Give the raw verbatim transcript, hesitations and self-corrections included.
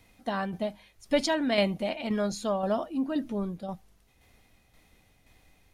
Specialmente, e non solo, in quel punto.